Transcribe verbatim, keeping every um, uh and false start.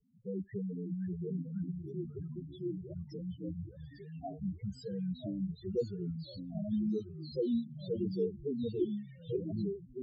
very criminal reason and to attention and concern to the residents. So, so there's a